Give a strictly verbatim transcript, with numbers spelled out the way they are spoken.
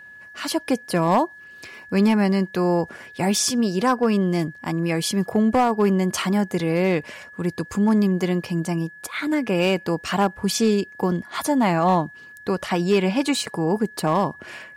하셨겠죠? 왜냐면은 또 열심히 일하고 있는 아니면 열심히 공부하고 있는 자녀들을 우리 또 부모님들은 굉장히 짠하게 또 바라보시곤 하잖아요. 또 다 이해를 해주시고, 그쵸?